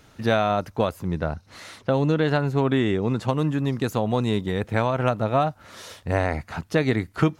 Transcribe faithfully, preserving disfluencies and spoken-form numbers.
자, 듣고 왔습니다. 자, 오늘의 잔소리. 오늘 전은주님께서 어머니에게 대화를 하다가, 예, 갑자기 이렇게 급